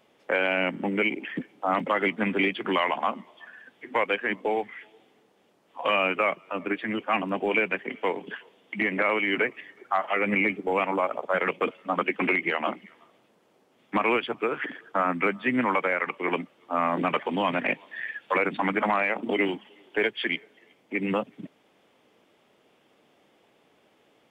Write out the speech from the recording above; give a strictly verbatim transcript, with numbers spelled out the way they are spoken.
മുന്നിൽ പ്രാഗൽഭ്യം തെളിയിച്ചിട്ടുള്ള ആളാണ്. ഇപ്പൊ അദ്ദേഹം ഇപ്പോ ഇതാ ദൃശ്യങ്ങൾ കാണുന്ന പോലെ അദ്ദേഹം ഇപ്പോ ഗംഗാവലിയുടെ ആഴങ്ങളിലേക്ക് പോകാനുള്ള തയ്യാറെടുപ്പ് നടത്തിക്കൊണ്ടിരിക്കുകയാണ്. മറുവശത്ത് ഡ്രഡ്ജിങ്ങിനുള്ള തയ്യാറെടുപ്പുകളും നടക്കുന്നു. അങ്ങനെ വളരെ സമഗ്രമായ ഒരു തിരച്ചിൽ ഇന്ന്